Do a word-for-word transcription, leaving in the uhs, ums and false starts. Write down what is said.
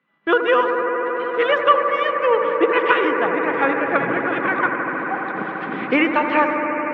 Meu Deus! Eles estão vindo! Vem pra cá, Isa! Vem pra cá, vem pra cá, vem pra cá, vem pra cá! Ele tá atrás!